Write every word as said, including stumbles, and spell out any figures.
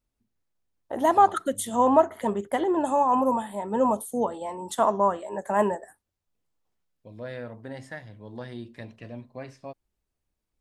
لا، ما اعتقدش. هو مارك كان بيتكلم ان هو عمره ما هيعمله مدفوع، يعني ان شاء الله، يعني نتمنى ده. والله ربنا يسهل، والله كان كلام كويس خالص.